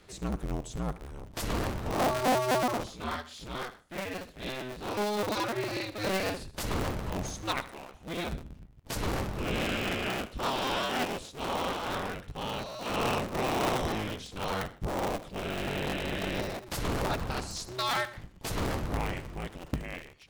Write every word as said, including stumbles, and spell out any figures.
Snark and old snark now. Oh, snark, snark, fizz, fizz. Oh, what really fizz? Oh, snark on him. Little snark, but the rolling snark proclaim. What the snark? Brian Michael Page.